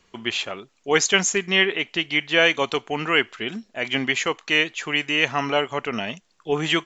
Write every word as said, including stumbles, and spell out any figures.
চব্বিশ সাল ওয়েস্টার্ন সিডনির একটি গির্জায় গত পনেরো এপ্রিল একজন বিশপকে ছুরি দিয়ে হামলার ঘটনায় অভিযুক্ত